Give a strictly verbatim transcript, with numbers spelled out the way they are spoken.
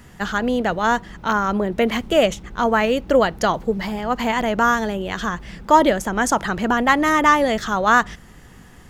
นะคะมีแบบว่าเหมือนเป็นแพ็กเกจเอาไว้ตรวจเจาะภูมิแพ้ว่าแพ้อะไรบ้างอะไรอย่างเงี้ยค่ะก็เดี๋ยวสามารถสอบถามพยาบาลด้านหน้าได้เลยค่ะว่า